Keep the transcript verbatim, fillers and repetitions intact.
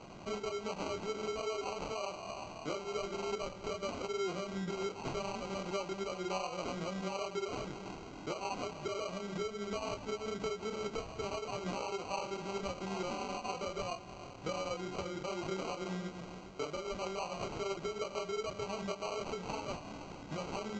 ذلك الله عز وجل قديرة محمد قال سبحانه